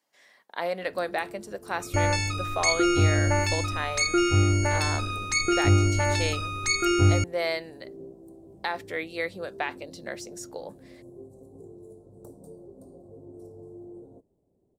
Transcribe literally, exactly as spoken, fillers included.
I ended up going back into the classroom the following year, full-time, um, back to teaching. And then after a year, he went back into nursing school.